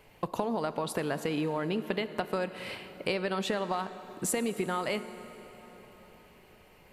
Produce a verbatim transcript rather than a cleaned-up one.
Och Koll håller på att ställa sig i ordning för detta, för även om själva semifinal ett